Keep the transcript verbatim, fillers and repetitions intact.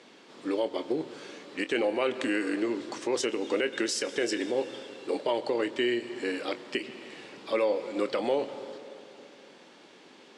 Laurent Gbagbo, il était normal que nous force de reconnaître que certains éléments n'ont pas encore été euh, actés. Alors, notamment,